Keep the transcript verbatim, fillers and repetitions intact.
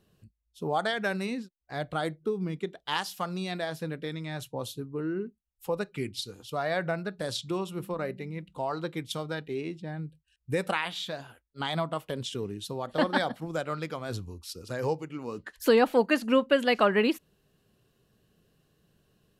So what I have done is I tried to make it as funny and as entertaining as possible for the kids. So I had done the test dose before writing it, called the kids of that age, and they thrash uh, nine out of ten stories. So whatever they approve, that only come as books. So I hope it will work. So your focus group is like already